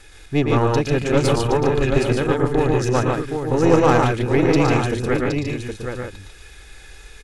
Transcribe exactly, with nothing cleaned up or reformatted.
Meanwhile, Dick had dressed as well as never before in his life, fully alive to the great dangers that threatened.